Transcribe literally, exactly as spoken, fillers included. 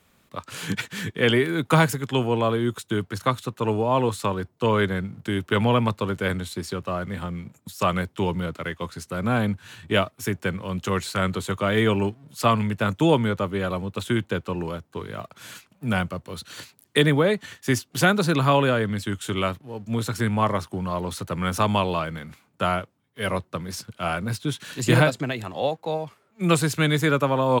Eli kahdeksankymmentäluvulla oli yksi tyyppi, kaksituhattaluvun alussa oli toinen tyyppi ja molemmat oli tehnyt siis jotain ihan saaneet tuomioita rikoksista ja näin. Ja sitten on George Santos, joka ei ollut saanut mitään tuomiota vielä, mutta syytteet on luettu ja näinpä pois. Anyway, siis Santosillahan oli aiemmin syksyllä, muistaakseni marraskuun alussa tämmöinen samanlainen tämä erottamisäänestys. Ja siinä taisi mennä ihan ok. No siis meni sillä tavalla ok,